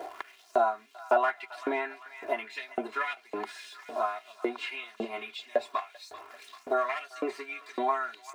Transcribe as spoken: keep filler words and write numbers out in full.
Um, I like to come in and examine the droppings uh, of each hand and each test box. There are a lot of things that you can learn